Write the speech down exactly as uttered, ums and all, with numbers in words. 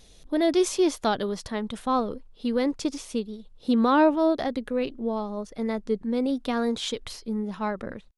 When Odysseus thought it was time to follow, he went to the city. He marveled at the great walls and at the many gallant ships in the harbors.